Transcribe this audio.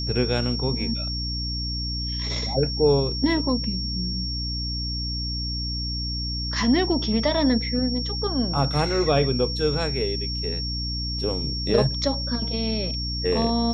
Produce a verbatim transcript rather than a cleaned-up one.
들어가는 고기가 얇고 가늘고 길 가늘고 길다라는 표현은 조금 아 가늘고 아니고 넓적하게 이렇게 좀 예? 넓적하게 예. 어